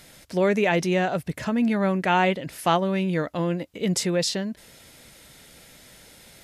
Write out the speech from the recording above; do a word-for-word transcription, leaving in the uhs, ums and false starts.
explore the idea of becoming your own guide and following your own intuition.